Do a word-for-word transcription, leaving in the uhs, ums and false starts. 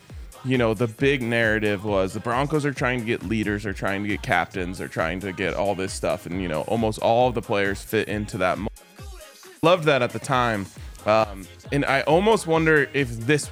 you know, the big narrative was the Broncos are trying to get leaders, are trying to get captains, they're trying to get all this stuff. And, you know, almost all of the players fit into that. Loved that at the time. Um, and I almost wonder if this